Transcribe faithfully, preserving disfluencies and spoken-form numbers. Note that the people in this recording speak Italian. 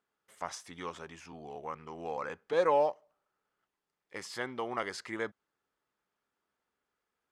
fastidiosa di suo quando vuole, però essendo una che scrive